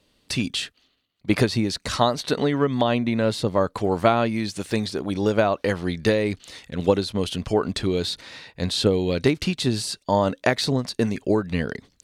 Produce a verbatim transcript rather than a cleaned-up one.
teach, because he is constantly reminding us of our core values, the things that we live out every day, and what is most important to us. And so uh, Dave teaches on excellence in the ordinary.